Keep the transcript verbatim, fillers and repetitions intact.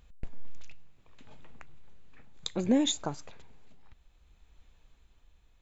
знаешь сказки